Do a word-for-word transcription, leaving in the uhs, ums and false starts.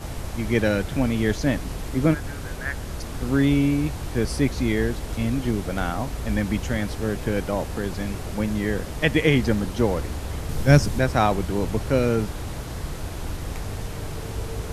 you get a twenty year sentence. You're going to do the next three to six years in juvenile and then be transferred to adult prison when you're at the age of majority. That's that's how I would do it, because